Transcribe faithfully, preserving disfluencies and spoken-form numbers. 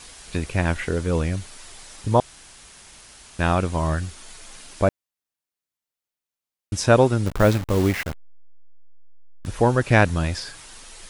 to the capture of Ilium. Now to Varn, by settled in the present Boeotia. The former Cadmeis,